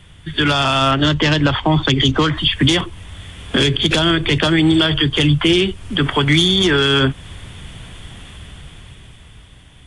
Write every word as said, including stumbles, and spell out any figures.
de la de l'intérêt de la France agricole, si je peux dire, euh, qui est quand même qui a quand même une image de qualité de produits. Euh,